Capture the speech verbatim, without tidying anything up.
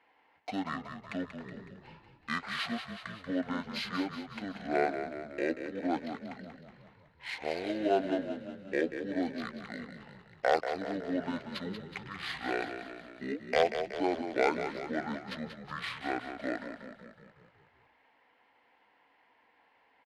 করিম তবু একষট্টি বলে ছিয়াত্তর রান অপরাজিত। শাহ আলম অপরাজিত আঠারো বলে চৌত্রিশ রান ও আক্তার বাইশ বলে চব্বিশ রান করেন।